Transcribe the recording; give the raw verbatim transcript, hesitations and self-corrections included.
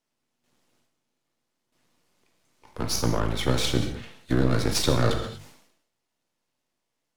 Once the mind is rested, you realize it still has